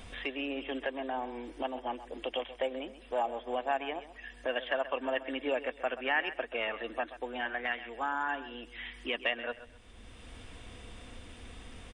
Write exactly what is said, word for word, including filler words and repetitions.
decidir juntament amb, bueno, amb, amb tots els tècnics de les dues àrees de deixar de forma definitiva aquest parc viari perquè els infants puguin anar allà a jugar i, i aprendre